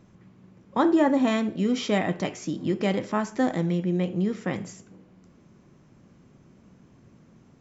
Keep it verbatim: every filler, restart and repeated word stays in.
On the other hand, you share a taxi, you get it faster and maybe make new friends.